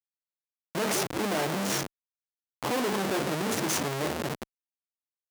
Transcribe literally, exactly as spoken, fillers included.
Max Humann, quand le contact nécessaire